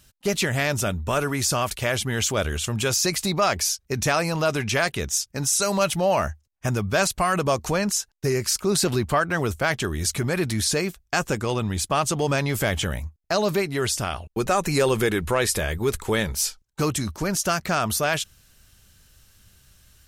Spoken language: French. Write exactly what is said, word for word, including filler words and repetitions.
Get your hands on buttery soft cashmere sweaters from just sixty bucks, Italian leather jackets, and so much more. And the best part about Quince, they exclusively partner with factories committed to safe, ethical, and responsible manufacturing. Elevate your style without the elevated price tag with Quince. Go to quince dot com slash